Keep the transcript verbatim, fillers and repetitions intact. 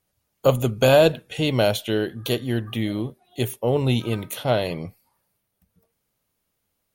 Of the bad paymaster get your due, if only in kine.